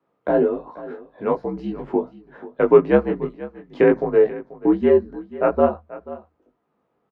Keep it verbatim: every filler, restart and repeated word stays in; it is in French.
Alors, elle entendit une voix, la voix bien-aimée, qui répondait « Oyez, Abba !»